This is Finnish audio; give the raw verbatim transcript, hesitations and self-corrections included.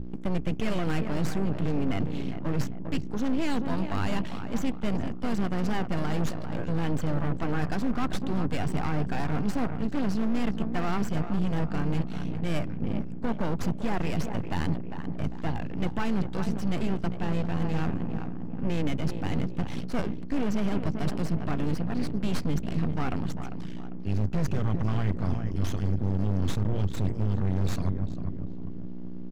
että niiden kellonaikojen symplyminen olisi pikkusen helpompaa. Ja, ja sitten toisaalta jos ajatellaan just Länsi-Euroopan aikaa, se on kaksi tuntia se aikaero, niin se on, niin kyllä se on merkittävä asia, että mihin aikaan ne, ne, ne kokoukset järjestetään, että ne painottuu sitten sinne iltapäivään ja, ja niin edespäin. Että se on, kyllä se helpottaisi tosi paljon esimerkiksi bisnestä ihan varmasti. Niin se Keski-Euroopan aika, jossa on kuullut muun muassa Ruotsi, Norja, Saksa,